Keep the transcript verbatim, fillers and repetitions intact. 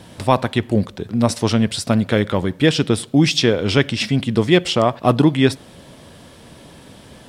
dwa takie punkty na stworzenie przystani kajakowej. Pierwszy to jest ujście rzeki Świnki do Wieprza, a drugi jest